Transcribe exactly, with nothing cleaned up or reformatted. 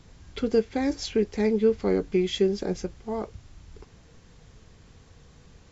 To the fans, we thank you for your patience and support.